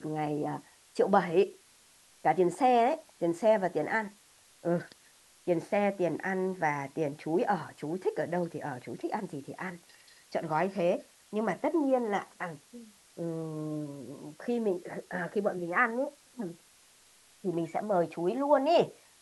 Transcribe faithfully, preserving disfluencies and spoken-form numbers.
ngày uh, triệu bảy, cả tiền xe đấy, tiền xe và tiền ăn. Ừ, tiền xe, tiền ăn và tiền chú ở, chú thích ở đâu thì ở, chú thích ăn gì thì ăn, chọn gói thế. Nhưng mà tất nhiên là à, um, khi mình à, khi bọn mình ăn ấy, thì mình sẽ mời chú ý luôn ý.